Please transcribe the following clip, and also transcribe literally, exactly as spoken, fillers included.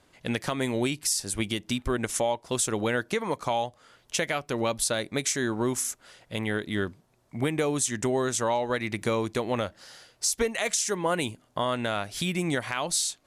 in the coming weeks as we get deeper into fall, closer to winter, give them a call. Check out their website. Make sure your roof and your, your windows, your doors are all ready to go. Don't want to spend extra money on uh, heating your house.